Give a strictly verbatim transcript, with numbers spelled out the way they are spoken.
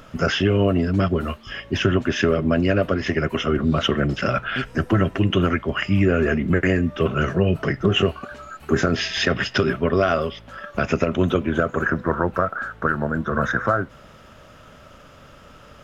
y demás, bueno, eso es lo que se va. Mañana parece que la cosa va a ir más organizada. Después los puntos de recogida de alimentos, de ropa y todo eso, pues han, se han visto desbordados, hasta tal punto que ya, por ejemplo, ropa por el momento no hace falta.